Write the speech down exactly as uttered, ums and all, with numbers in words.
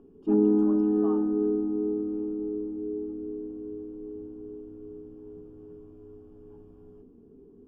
Chapter twenty-five.